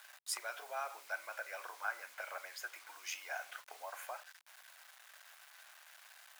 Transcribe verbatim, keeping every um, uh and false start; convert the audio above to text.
s'hi va trobar abundant material romà i enterraments de tipologia antropomorfa